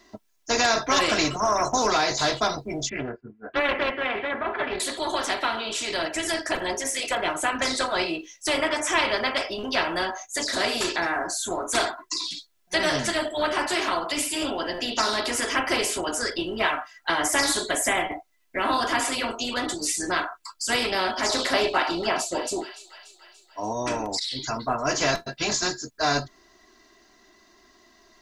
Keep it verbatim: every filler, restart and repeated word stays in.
这个 broccoli 后后来才放进去的，是不是？对对对，这个 broccoli 是过后才放进去的，就是可能就是一个两三分钟而已，所以那个菜的那个营养呢是可以呃锁着。这个这个锅它最好最吸引我的地方呢，就是它可以锁住营养呃三十 percent， 然后它是用低温煮食嘛，所以呢它就可以把营养锁住。哦，非常棒，而且平时呃。